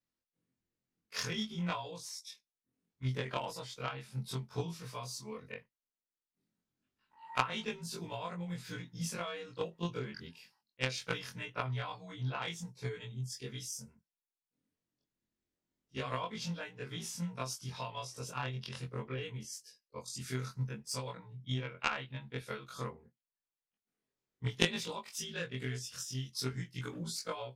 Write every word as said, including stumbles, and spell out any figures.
Krieg in Nahost, wie der Gazastreifen zum Pulverfass wurde. Bidens Umarmungen für Israel doppelbödig. Er spricht Netanyahu in leisen Tönen ins Gewissen. Die arabischen Länder wissen, dass die Hamas das eigentliche Problem ist, doch sie fürchten den Zorn ihrer eigenen Bevölkerung. Mit diesen Schlagzeilen begrüße ich Sie zur heutigen Ausgabe